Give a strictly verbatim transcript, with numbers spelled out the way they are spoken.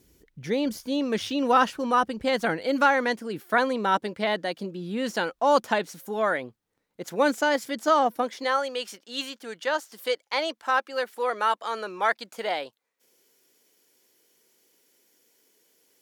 Dream Steam Machine Washable Mopping Pads are an environmentally friendly mopping pad that can be used on all types of flooring. Its one-size-fits-all functionality makes it easy to adjust to fit any popular floor mop on the market today.